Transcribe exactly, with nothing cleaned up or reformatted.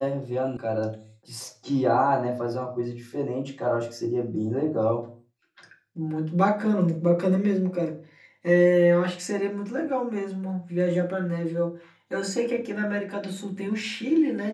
vendo, cara, de esquiar, né, fazer uma coisa diferente, cara, eu acho que seria bem legal. Muito bacana, muito bacana mesmo, cara. É, eu acho que seria muito legal mesmo viajar pra neve. Eu, eu sei que aqui na América do Sul tem o Chile, né?